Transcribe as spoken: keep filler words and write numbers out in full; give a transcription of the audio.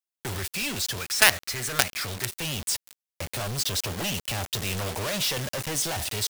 who refused to accept his electoral defeat. It comes just a week after the inauguration of his leftist